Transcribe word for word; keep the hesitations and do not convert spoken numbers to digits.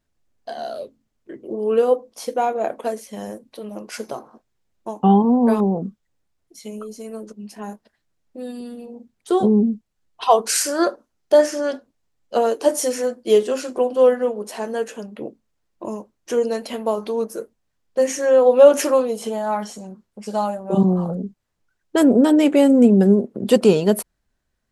呃，五六七八百块钱就能吃到。哦，然后哦，一星一星的中餐，嗯，就嗯好吃，但是呃，它其实也就是工作日午餐的程度，嗯，就是能填饱肚子。但是我没有吃过米其林二星，不知道有没有很好。嗯，那那那边你们就点一个菜。